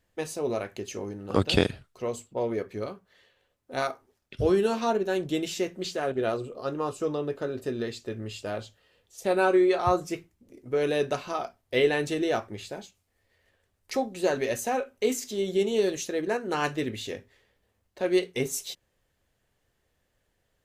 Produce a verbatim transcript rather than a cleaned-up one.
Mese olarak geçiyor oyunun adı. Okey. Crossbow yapıyor. Ya, oyunu harbiden genişletmişler biraz. Animasyonlarını kalitelileştirmişler. Senaryoyu azıcık böyle daha eğlenceli yapmışlar. Çok güzel bir eser. Eskiyi yeniye dönüştürebilen nadir bir şey. Tabii eski